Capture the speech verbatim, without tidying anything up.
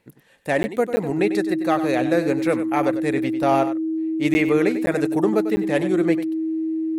தனிப்பட்ட முன்னேற்றத்திற்காக அல்ல என்றும் அவர் தெரிவித்தார். இதேவேளை தனது குடும்பத்தின் தனியுரிமை